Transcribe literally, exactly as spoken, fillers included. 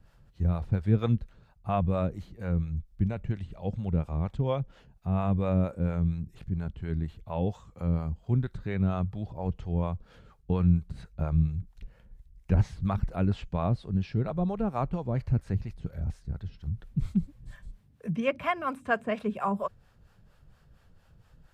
ja, verwirrend, aber ich ähm, bin natürlich auch Moderator, aber ähm, ich bin natürlich auch äh, Hundetrainer, Buchautor und ähm, das macht alles Spaß und ist schön, aber Moderator war ich tatsächlich zuerst, ja, das stimmt. Wir kennen uns tatsächlich auch